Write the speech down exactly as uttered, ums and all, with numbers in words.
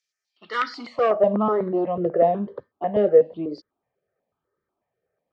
Darcy saw them lying there on the ground, and now they're bruised.